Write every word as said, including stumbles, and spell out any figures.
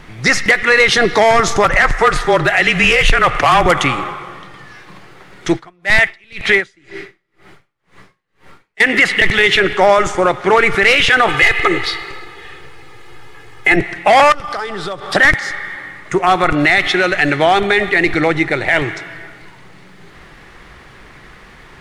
This declaration calls for efforts for the alleviation of poverty, to combat illiteracy. And this declaration calls for a proliferation of weapons and all kinds of threats to our natural environment and ecological health.